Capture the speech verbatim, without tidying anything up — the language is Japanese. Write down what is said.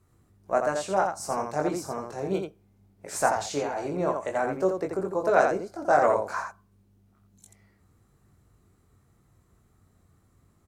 私はその度その度にふさわしい歩みを選び取ってくることができただろうか。